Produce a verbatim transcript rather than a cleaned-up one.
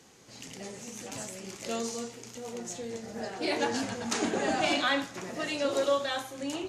Don't look, don't look straight into that. Yeah. Okay, I'm putting a little Vaseline